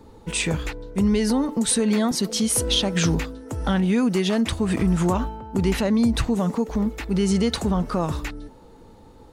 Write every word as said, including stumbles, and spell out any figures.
Une maison où ce lien se tisse chaque jour. Un lieu où des jeunes trouvent une voie, où des familles trouvent un cocon, où des idées trouvent un corps.